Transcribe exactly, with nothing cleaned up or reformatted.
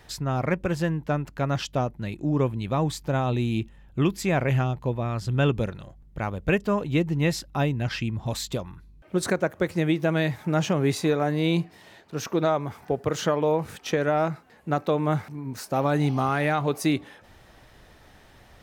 reprezentantka na štátnej úrovni v Austrálii Lucia Reháková z Melbourneu. Práve preto je dnes aj naším hosťom. Ľudská, tak pekne vítame v našom vysielaní. Trošku nám popršalo včera na tom stávaní mája, hoci